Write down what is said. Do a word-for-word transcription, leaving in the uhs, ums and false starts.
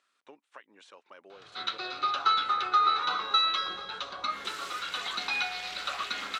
Don't frighten yourself, my boy.